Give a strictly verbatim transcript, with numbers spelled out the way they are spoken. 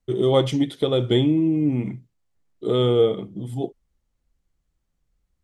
Eu admito que ela é bem. ah, vo-